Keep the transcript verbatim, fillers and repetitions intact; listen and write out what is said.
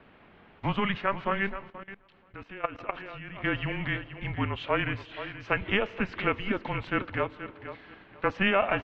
Wo soll ich anfangen? Dass er als achtjähriger Junge in Buenos Aires sein erstes Klavierkonzert gab, dass er als